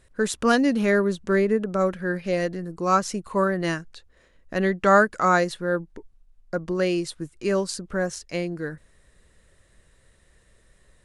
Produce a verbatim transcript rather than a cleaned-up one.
Her splendid hair was braided about her head in a glossy coronet, and her dark eyes were ablaze with ill-suppressed anger.